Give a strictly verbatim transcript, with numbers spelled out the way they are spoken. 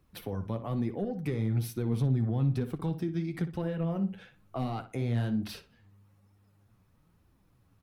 for. But on the old games, there was only one difficulty that you could play it on, uh, and